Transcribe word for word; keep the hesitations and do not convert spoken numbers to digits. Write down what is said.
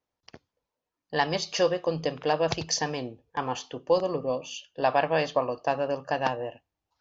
La més jove contemplava fixament, amb estupor dolorós, la barba esvalotada del cadàver.